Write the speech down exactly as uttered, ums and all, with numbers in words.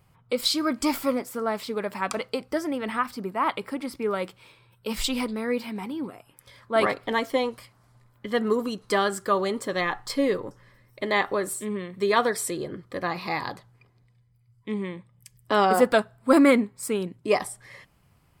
if she were different, it's the life she would have had. But it doesn't even have to be that. It could just be like, if she had married him anyway. Like, right. And I think the movie does go into that too. And that was mm-hmm. the other scene that I had. Mm-hmm. Uh, Is it the women scene? Yes.